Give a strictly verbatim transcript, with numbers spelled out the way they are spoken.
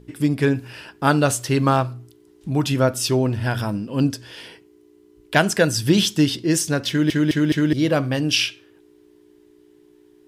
Blickwinkeln an das Thema Motivation heran. Und ganz, ganz wichtig ist natürlich, natürlich jeder Mensch